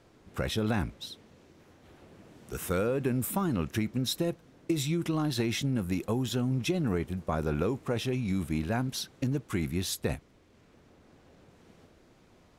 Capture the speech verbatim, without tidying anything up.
pressure lamps. The third and final treatment step is utilization of the ozone generated by the low-pressure U V lamps in the previous step.